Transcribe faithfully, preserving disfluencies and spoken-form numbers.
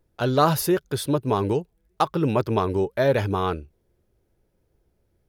اللہ سے قسمت مانگو عقل مت مانگو اے رحماؔن